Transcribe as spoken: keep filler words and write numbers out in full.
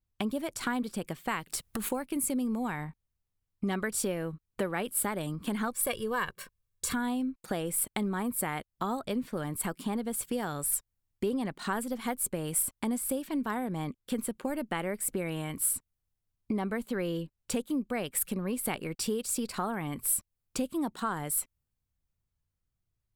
and give it time to take effect before consuming more. Number two, the right setting can help set you up. Time, place, and mindset all influence how cannabis feels. Being in a positive headspace and a safe environment can support a better experience. Number three, taking breaks can reset your T H C tolerance. Taking a pause